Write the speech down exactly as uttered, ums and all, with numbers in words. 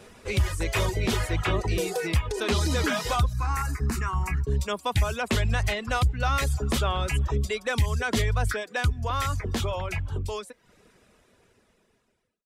Easy go, easy go, easy. So don't you ever fall, no. No for fall a friend, I end up lost. Stars, dig them on a grave, I set them one goal.